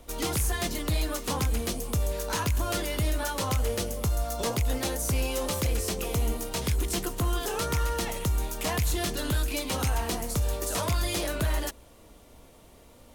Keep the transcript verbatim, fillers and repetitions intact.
You signed your name upon it, I put it in my wallet, hoping I'd see your face again. We took a Polaroid, captured the look in your eyes. It's only a matter